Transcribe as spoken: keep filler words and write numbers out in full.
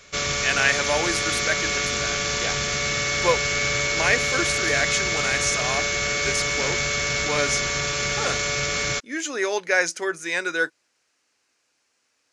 and I have always respected him for that. Yeah. But my first reaction when I saw this quote was, huh, usually old guys towards the end of their